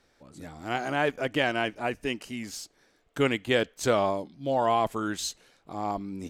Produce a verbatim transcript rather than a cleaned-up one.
wasn't. Yeah, and I again, I, I think he's going to get uh, more offers. Um,